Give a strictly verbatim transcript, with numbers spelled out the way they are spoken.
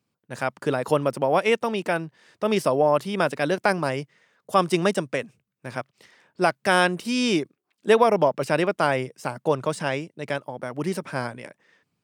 นะครับคือหลายคนอาจจะบอกว่าเอ๊ะต้องมีการต้องมีสวที่มาจากการเลือกตั้งไหมความจริงไม่จำเป็นนะครับหลักการที่เรียกว่าระบอบประชาธิปไตยสากลเขาใช้ในการออกแบบวุฒิสภาเนี่ย